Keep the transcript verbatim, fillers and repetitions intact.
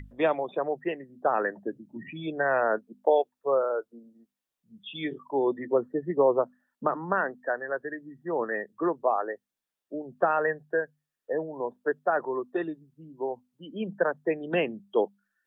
Abbiamo, siamo pieni di talent, di cucina, di pop, di, di circo, di qualsiasi cosa, ma manca nella televisione globale un talent e uno spettacolo televisivo di intrattenimento